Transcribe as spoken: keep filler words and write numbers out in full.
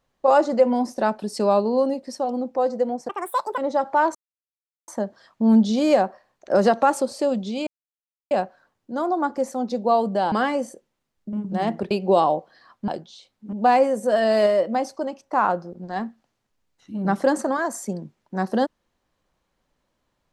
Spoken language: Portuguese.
Pode demonstrar para o seu aluno e que o seu aluno pode demonstrar para você, então ele já passa um dia, já passa o seu dia, não numa questão de igualdade, mas, uhum. né, porque é igual, mas é, mais conectado, né? Sim. Na França não é assim. Na França